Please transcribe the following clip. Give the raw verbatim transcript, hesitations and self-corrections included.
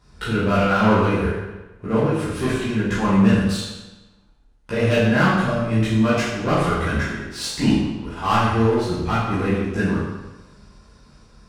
But about an hour later, but only for fifteen or twenty minutes. They had now come into much rougher country, steep, with high hills and populated thinly.